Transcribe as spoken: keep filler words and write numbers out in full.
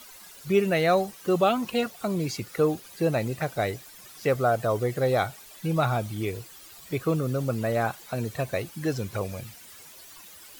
बिरनायाव गोबां खेब आंनि सीटखौ जोनायनि थाखाय जेब्ला दावबायग्राया निमाहा बियो, बेखौ नुनो मोननाया आंनि थाखाय गोजोनथावमोन।